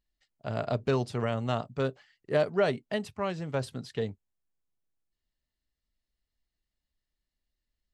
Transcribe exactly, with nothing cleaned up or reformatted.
uh, are built around that. But uh, Ray, Enterprise Investment Scheme.